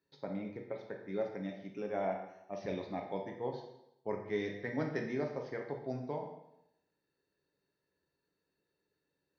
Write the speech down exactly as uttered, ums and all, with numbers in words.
también qué perspectivas tenía Hitler a- hacia los narcóticos, porque tengo entendido hasta cierto punto